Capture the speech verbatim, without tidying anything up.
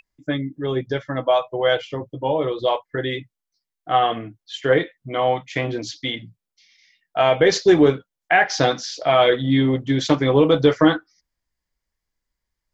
anything really different about the way I stroked the bow. It was all pretty um, straight, no change in speed. Uh, basically with accents, uh, you do something a little bit different.